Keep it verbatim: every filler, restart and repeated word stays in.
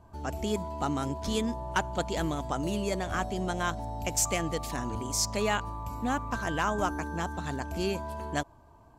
kapatid, pamangkin, at pati ang mga pamilya ng ating mga extended families. Kaya napakalawak at napakalaki ng